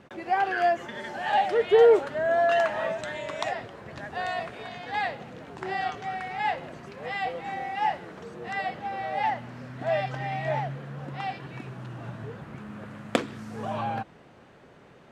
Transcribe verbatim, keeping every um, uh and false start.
Get out of this. three two.